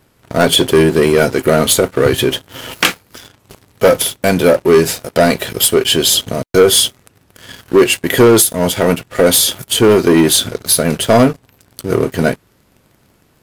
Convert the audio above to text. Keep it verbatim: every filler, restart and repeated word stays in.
I had to do the uh, the ground separated, but ended up with a bank of switches like this, which, because I was having to press two of these at the same time, they were connected